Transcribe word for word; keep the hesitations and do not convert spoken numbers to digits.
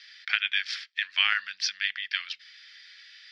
competitive environments and maybe those